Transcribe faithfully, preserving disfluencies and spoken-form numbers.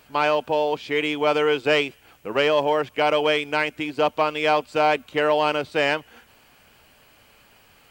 Mile pole, Shady Weather is eighth. The rail horse got away ninth. He's up on the outside, Carolina Sam.